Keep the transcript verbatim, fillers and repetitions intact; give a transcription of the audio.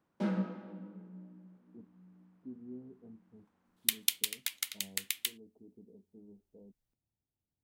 Studio and transmitters are still located at the Riverside.